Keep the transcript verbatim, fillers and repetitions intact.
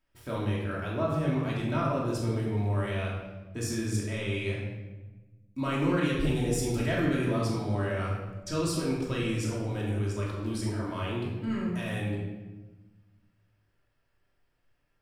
filmmaker. I love him. I did not love this movie, Memoria. This is a minority opinion. It seems like everybody loves Memoria. Tilda Swinton plays a woman who is like losing her mind, mm. and